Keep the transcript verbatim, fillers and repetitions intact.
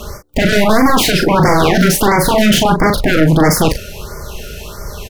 Podľa najnovších údajov dostalo finančná podporu v dôsledku